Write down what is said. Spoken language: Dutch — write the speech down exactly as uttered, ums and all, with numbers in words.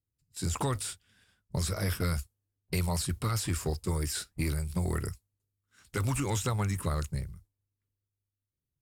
sinds kort onze eigen emancipatie voltooid hier in het noorden. Dat moet u ons dan maar niet kwalijk nemen.